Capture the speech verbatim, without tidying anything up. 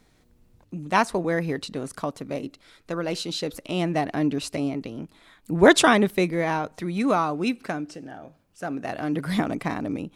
That's what we're here to do, is cultivate the relationships and that understanding. We're trying to figure out, through you all, we've come to know some of that underground economy.